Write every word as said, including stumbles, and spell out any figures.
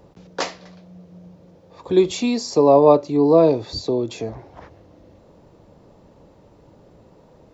включи салават юлаев сочи